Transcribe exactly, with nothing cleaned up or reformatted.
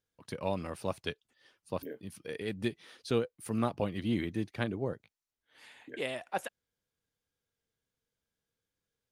it on or fluffed it. Fluffed yeah. it, it did. So from that point of view, it did kind of work. Yeah, yeah I th-